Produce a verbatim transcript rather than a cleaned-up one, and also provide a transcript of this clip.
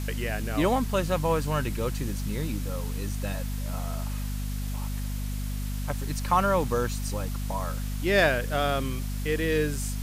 But yeah, no. You know, one place I've always wanted to go to that's near you though is that. Uh, fuck. I, it's Conor Oberst's like bar. Yeah, um, it is.